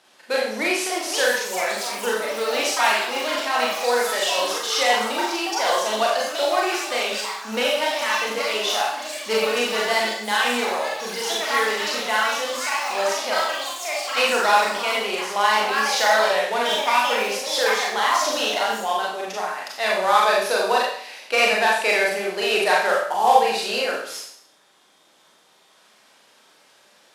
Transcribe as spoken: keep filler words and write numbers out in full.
But recent search warrants re- released by Cleveland County court officials shed new details on what authorities think may have happened to Aisha. They believe the then nine-year-old who disappeared in the two thousands was killed. Anchor Robin Kennedy is live in East Charlotte at one of the properties searched last week on Walnutwood Drive. And Robin, so what gave investigators new leads after all these years?